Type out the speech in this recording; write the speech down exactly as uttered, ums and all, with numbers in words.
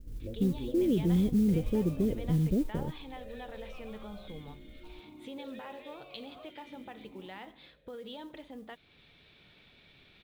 inmediatamente se deben aceptadas en alguna relación de consumo. Sin embargo, en este caso en particular, podrían presentar